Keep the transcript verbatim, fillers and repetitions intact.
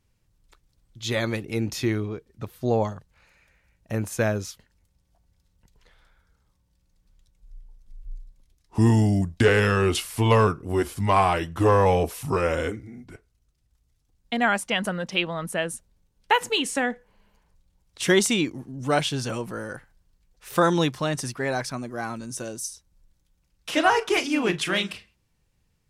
jam it into the floor and says, "Who dares flirt with my girlfriend?" Inara stands on the table and says, "That's me, sir." Tracy rushes over, firmly plants his great axe on the ground and says, "Can I get you a drink?"